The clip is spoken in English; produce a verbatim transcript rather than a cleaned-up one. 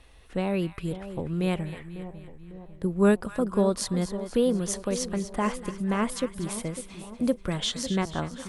Very beautiful mirror. The work of a goldsmith famous for his fantastic masterpieces in the precious metals.